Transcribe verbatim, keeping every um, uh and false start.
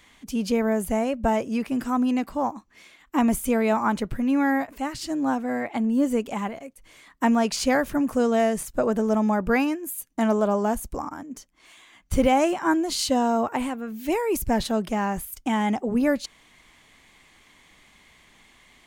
D J Rose, but you can call me Nicole. I'm a serial entrepreneur, fashion lover, and music addict. I'm like Cher from Clueless, but with a little more brains and a little less blonde. Today on the show, I have a very special guest, and we are...